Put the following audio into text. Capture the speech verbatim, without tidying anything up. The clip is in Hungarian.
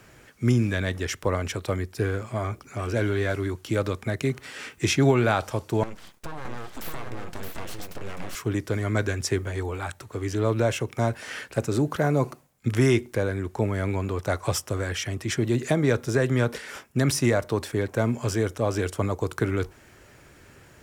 minden egyes parancsot, amit az elöljárójuk kiadott nekik, és jól láthatóan hasonlítani a medencében jól láttuk a vízilabdásoknál. Tehát az ukránok végtelenül komolyan gondolták azt a versenyt is, hogy emiatt az egy miatt nem Szijjártót féltem, azért azért vannak ott körülött